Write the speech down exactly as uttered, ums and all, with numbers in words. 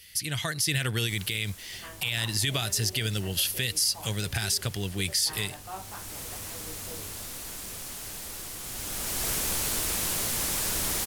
You know, Hartenstein had a really good game, and Zubats has given the Wolves fits over the past couple of weeks. It,